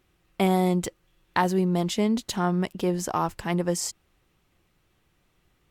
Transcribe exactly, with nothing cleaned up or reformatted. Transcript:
And as we mentioned, Tom gives off kind of a